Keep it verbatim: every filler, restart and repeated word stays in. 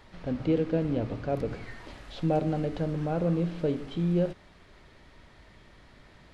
tanteraka ny habakabaka. Somary nanaitra ny maro anefa ity